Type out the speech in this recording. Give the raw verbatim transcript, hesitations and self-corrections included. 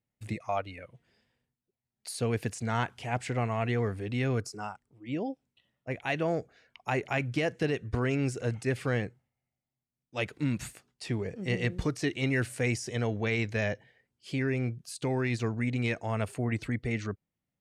the audio. So if it's not captured on audio or video, it's not real. Like, I don't, I, I get that it brings a different like oomph to it. Mm-hmm. it. It puts it in your face in a way that hearing stories or reading it on a forty-three page report